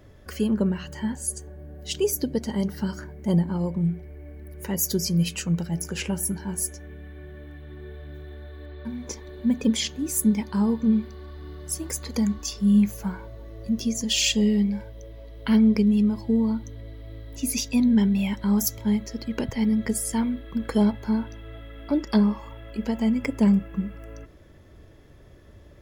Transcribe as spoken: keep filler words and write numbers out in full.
bequem gemacht hast, schließt du bitte einfach deine Augen, falls du sie nicht schon bereits geschlossen hast. Und mit dem Schließen der Augen sinkst du dann tiefer in diese schöne, angenehme Ruhe, die sich immer mehr ausbreitet über deinen gesamten Körper und auch über deine Gedanken.